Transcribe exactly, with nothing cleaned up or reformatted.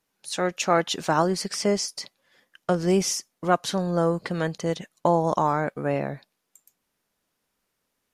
surcharge values exist. Of these, Robson Lowe commented, "All are rare".